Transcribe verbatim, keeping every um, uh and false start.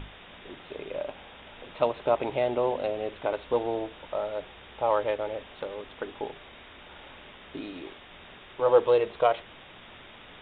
it's a uh, telescoping handle, and it's got a swivel uh, power head on it, so it's pretty cool. The rubber-bladed Scotch